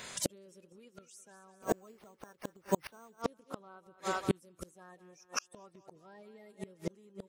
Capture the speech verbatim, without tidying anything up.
Os três arguidos são o ex-autarca do Funchal, Pedro Calado, e os empresários Custódio Correia e Avelino